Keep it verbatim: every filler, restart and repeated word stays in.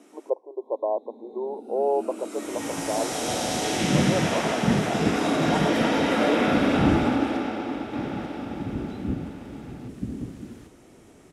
מתלבטים בשבת אפילו, או בקצה של הספסל.